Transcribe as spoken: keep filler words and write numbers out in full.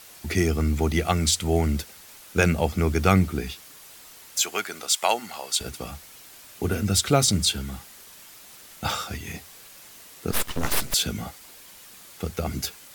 kehren, wo die Angst wohnt, wenn auch nur gedanklich. Zurück in das Baumhaus etwa oder in das Klassenzimmer. Ach je, das Klassenzimmer. Verdammt,